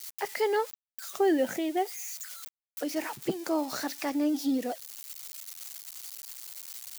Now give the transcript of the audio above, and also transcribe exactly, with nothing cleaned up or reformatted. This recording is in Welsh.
Ac yno, chwiliwch chi beth, oedd y robin goch ar gangen hir o